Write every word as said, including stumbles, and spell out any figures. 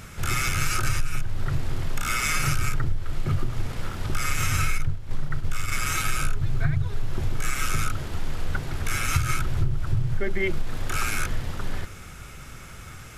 Could be.